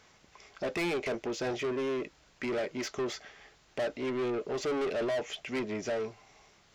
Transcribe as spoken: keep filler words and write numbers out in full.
I think it can potentially be like East Coast, but it will also need a lot of redesign.